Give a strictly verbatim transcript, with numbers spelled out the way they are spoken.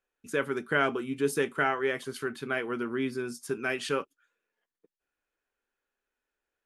except for the crowd. But you just said crowd reactions for tonight were the reasons tonight's show.